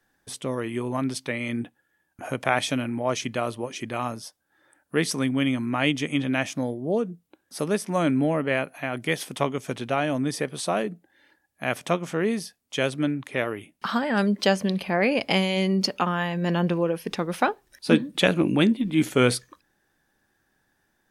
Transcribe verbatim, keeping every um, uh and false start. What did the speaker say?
story, you'll understand her passion and why she does what she does. Recently winning a major international award. So let's learn more about our guest photographer today on this episode. Our photographer is Jasmine Carey. Hi, I'm Jasmine Carey and I'm an underwater photographer. So mm-hmm. Jasmine, when did you first